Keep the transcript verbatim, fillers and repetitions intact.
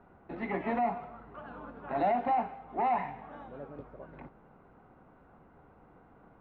النتيجة كده ثلاثة واحد.